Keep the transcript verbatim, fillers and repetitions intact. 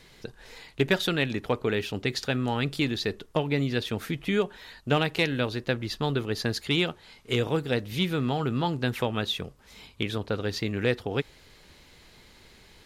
Les personnels des trois collèges sont extrêmement inquiets de cette organisation future dans laquelle leurs établissements devraient s'inscrire et regrettent vivement le manque d'informations. Ils ont adressé une lettre au recteur